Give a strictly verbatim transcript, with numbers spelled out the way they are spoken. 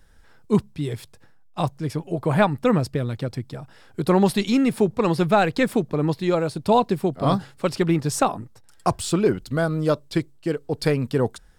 uppgift att liksom åka och hämta de här spelarna, kan jag tycka. Utan de måste in i fotbollen, de måste verka i fotbollen, de måste göra resultat i fotbollen ja. för att det ska bli intressant. Absolut, men jag tycker och tänker också